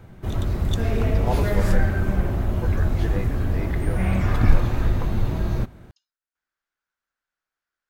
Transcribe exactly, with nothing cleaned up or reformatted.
Alles wordt er, wordt er iedereen in de regio.